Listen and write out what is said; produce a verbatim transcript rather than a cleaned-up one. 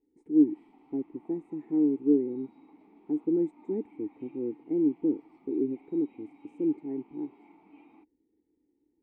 Sweet by Professor Harold Williams has the most dreadful cover of any book that we have come across for some time past.